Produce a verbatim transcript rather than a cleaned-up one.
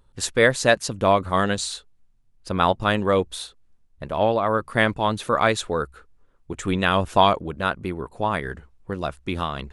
spare sets of dog harness, some alpine ropes, and all our crampons for ice work, which we now thought would not be required, were left behind.